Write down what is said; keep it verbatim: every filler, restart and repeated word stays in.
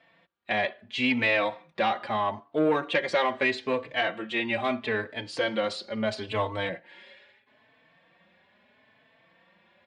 at gmail dot com, or check us out on Facebook at Virginia Hunter and send us a message on there.